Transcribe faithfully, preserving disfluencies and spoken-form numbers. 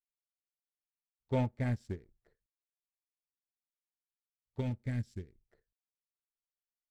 Caucasic, Caucasic.